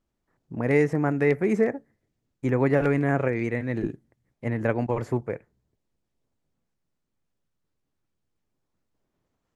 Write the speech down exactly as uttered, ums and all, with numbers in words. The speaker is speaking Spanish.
Muere ese man de Freezer y luego ya lo vienen a revivir en el, en el Dragon Ball Super.